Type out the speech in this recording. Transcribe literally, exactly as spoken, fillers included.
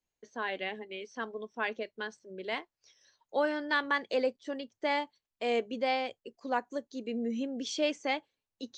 vesaire hani sen bunu fark etmezsin bile. O yönden ben elektronikte e, bir de kulaklık gibi mühim bir şeyse iki